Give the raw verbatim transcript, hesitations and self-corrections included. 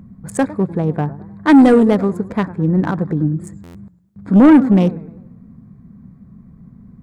subtle flavour, and lower levels of caffeine than other beans. For more information,